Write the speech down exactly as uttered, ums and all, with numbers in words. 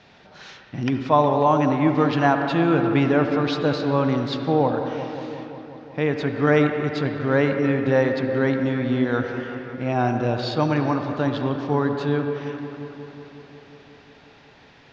And you can follow along in the YouVersion app too. It'll be there, First Thessalonians four. Hey, it's a great, it's a great new day. It's a great new year. And uh, so many wonderful things to look forward to.